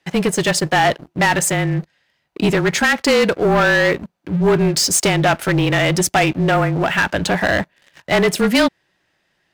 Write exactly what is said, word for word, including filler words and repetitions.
I think it suggested that Madison either retracted or wouldn't stand up for Nina despite knowing what happened to her. And it's revealed